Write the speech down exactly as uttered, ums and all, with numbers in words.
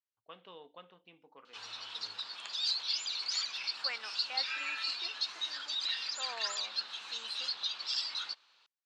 ¿Cuánto, cuánto tiempo corres más o menos? Bueno, eh, al principio sí tenía un poquito difícil